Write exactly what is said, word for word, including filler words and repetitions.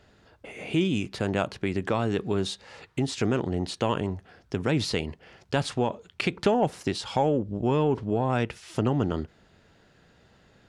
He turned out to be the guy that was instrumental in starting the rave scene. That's what kicked off this whole worldwide phenomenon.